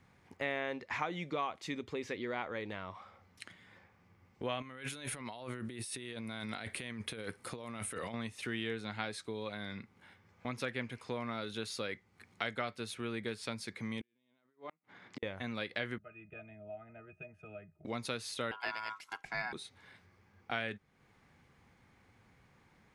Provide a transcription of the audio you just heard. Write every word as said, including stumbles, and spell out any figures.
and how you got to the place that you're at right now. Well, I'm originally from Oliver, B C, and then I came to Kelowna for only three years in high school. And once I came to Kelowna, I was just like, I got this really good sense of community in everyone. Yeah. And like everybody getting along and everything. So like once I started, I